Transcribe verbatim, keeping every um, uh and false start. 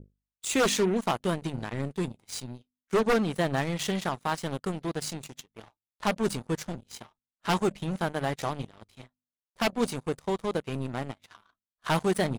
确实无法断定男人对你的心意。如果你在男人身上发现了更多的兴趣指标，他不仅会冲你笑，还会频繁的来找你聊天。他不仅会偷偷的给你买奶茶，还会在你